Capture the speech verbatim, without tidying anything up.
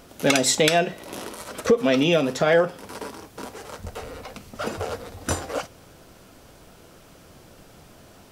Then I stand, put my knee on the tire,